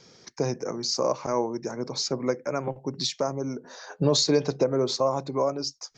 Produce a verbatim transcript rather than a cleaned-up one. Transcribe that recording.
اجتهد قوي الصراحه، ودي حاجه تحسب لك. انا ما كنتش بعمل نص اللي انت بتعمله الصراحه، تو بي اونست.